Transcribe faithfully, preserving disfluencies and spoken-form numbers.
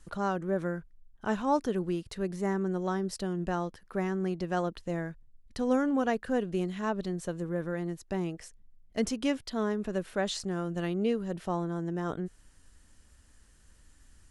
Cloud River, I halted a week to examine the limestone belt grandly developed there, to learn what I could of the inhabitants of the river and its banks, and to give time for the fresh snow that I knew had fallen on the mountain